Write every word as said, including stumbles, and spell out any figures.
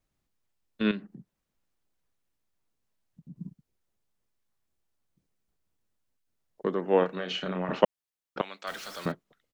امم كود اوف وار ماشي، انا ما اعرفها. طب ما انت عارفها تمام.